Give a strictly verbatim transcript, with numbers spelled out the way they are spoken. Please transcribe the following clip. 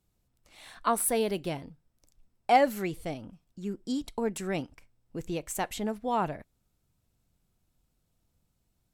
I'll say it again. Everything you eat or drink, with the exception of water,